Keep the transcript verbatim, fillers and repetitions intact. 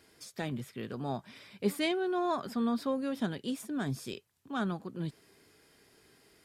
したいんですけれども、 エスエム のその創業者のイースマン氏、まあ、あの